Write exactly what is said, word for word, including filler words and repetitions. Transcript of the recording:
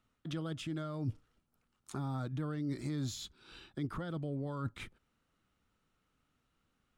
to let you know uh, during his incredible work